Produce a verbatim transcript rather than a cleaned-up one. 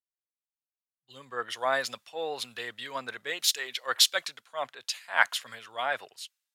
Bloomberg's rise in the polls and debut on the debate stage are expected to prompt attacks from his rivals.